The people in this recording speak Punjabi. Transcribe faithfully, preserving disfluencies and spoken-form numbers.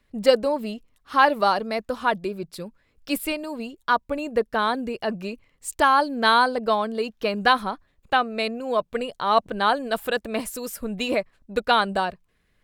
ਜਦੋਂ ਵੀ ਹਰ ਵਾਰ ਮੈਂ ਤੁਹਾਡੇ ਵਿੱਚੋਂ ਕਿਸੇ ਨੂੰ ਵੀ ਆਪਣੀ ਦੁਕਾਨ ਦੇ ਅੱਗੇ ਸਟਾਲ ਨਾ ਲਗਾਉਣ ਲਈ ਕਹਿੰਦਾ ਹਾਂ ਤਾਂ ਮੈਨੂੰ ਆਪਣੇ ਆਪ ਨਾਲ ਨਫ਼ਰਤ ਮਹਿਸੂਸ ਹੁੰਦੀ ਹੈ ਦੁਕਾਨਦਾਰ